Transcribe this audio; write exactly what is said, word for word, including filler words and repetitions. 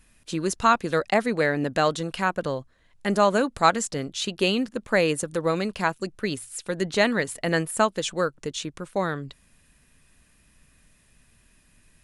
She was popular everywhere in the Belgian capital, and although Protestant, she gained the praise of the Roman Catholic priests for the generous and unselfish work that she performed.